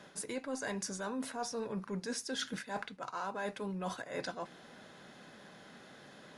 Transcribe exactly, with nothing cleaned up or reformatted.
Das Epos eine Zusammenfassung und buddhistisch gefärbte Bearbeitung noch älterer